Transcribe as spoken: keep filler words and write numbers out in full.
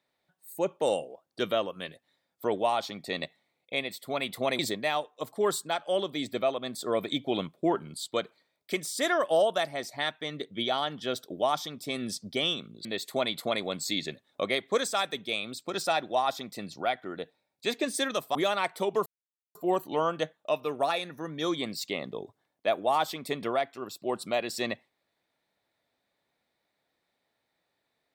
football development for Washington in its twenty twenty season. Now, of course, not all of these developments are of equal importance, but consider all that has happened beyond just Washington's games in this twenty twenty-one season. Okay, put aside the games, put aside Washington's record. Just consider the fact we on October fourth learned of the Ryan Vermillion scandal. That Washington director of sports medicine